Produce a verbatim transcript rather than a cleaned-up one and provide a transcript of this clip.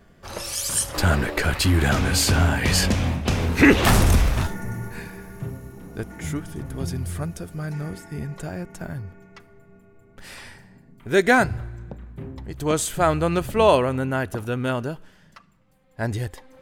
Time to cut you down to size. The truth, it was in front of my nose the entire time. The gun. It was found on the floor on the night of the murder. And yet,